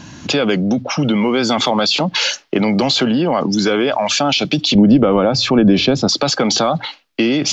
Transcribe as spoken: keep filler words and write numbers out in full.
avec beaucoup de mauvaises informations. Et donc, dans ce livre, vous avez enfin un chapitre qui vous dit, bah voilà, sur les déchets, ça se passe comme ça. Et